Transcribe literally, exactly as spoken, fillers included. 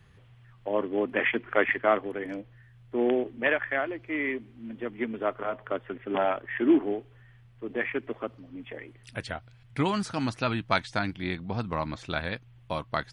और वो दहशत का शिकार हो रहे हों। तो मेरा ख्याल है कि जब ये मुज़ाकरात का सिलसिला शुरू हो तो दहशत तो खत्म होनी चाहिए। अच्छा, ड्रोन्स का मसला भी पाकिस्तान के लिए एक बहुत बड़ा मसला है और पाकिस्तान